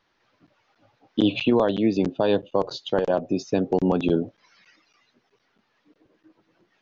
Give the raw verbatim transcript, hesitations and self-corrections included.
If you are using Firefox, try out this sample module.